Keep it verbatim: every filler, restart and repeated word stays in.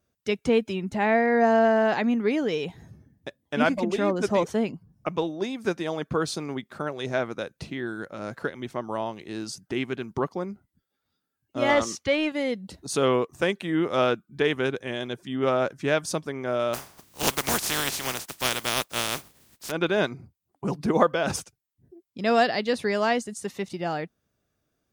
dictate the entire, uh, I mean, really, and you I can control this whole the, thing. I believe that the only person we currently have at that tier, uh, correct me if I'm wrong, is David in Brooklyn. Yes, um, David. So thank you, uh, David. And if you uh, if you have something uh, a little bit more serious you want us to fight about, uh, send it in. We'll do our best. You know what? I just realized it's the fifty dollars